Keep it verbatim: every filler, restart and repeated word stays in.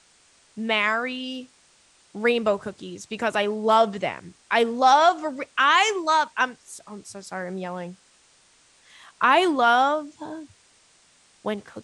marry rainbow cookies because I love them. I love, I love, I'm, I'm so sorry, I'm yelling. I love when cookies